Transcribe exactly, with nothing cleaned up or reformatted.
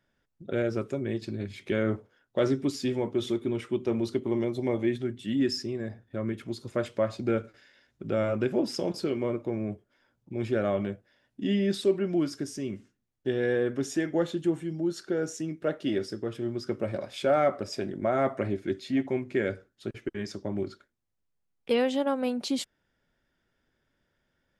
É, exatamente, né? Acho que é quase impossível uma pessoa que não escuta música pelo menos uma vez no dia, assim, né? Realmente música faz parte da, da, da evolução do ser humano como no geral, né? E sobre música, assim, é, você gosta de ouvir música, assim, pra quê? Você gosta de ouvir música pra relaxar, pra se animar, pra refletir? Como que é a sua experiência com a música? Eu geralmente